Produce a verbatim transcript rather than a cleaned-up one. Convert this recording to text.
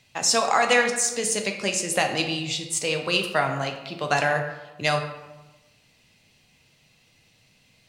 Uh, So are there specific places that maybe you should stay away from, like people that are, you know,